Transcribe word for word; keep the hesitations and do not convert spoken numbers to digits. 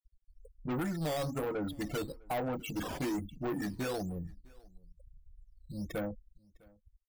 The reason why I'm doing it is because I want you to see what you're dealing with. Okay?